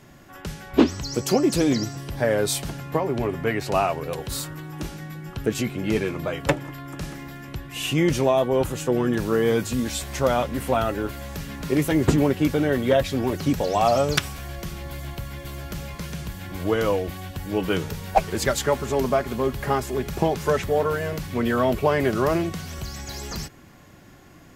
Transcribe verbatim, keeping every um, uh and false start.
The twenty-two has probably one of the biggest live wells that you can get in a bait boat. Huge live well for storing your reds, your trout, your flounder, anything that you want to keep in there and you actually want to keep alive, well, we'll do it. It's got scuppers on the back of the boat, constantly pump fresh water in when you're on plane and running.